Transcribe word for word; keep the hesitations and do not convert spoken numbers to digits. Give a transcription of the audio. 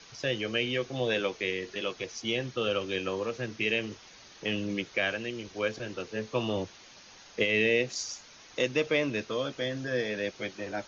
no sé, yo me guío como de lo que, de lo que siento, de lo que logro sentir en, en mi carne y mis huesos. Entonces como es, es depende, todo depende de, de, pues, de la